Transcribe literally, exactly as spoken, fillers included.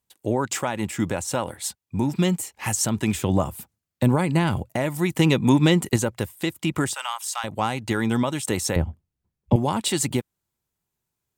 or tried and true bestsellers, Movement has something she'll love. And right now, everything at Movement is up to fifty percent off site-wide during their Mother's Day sale. A watch is a gift.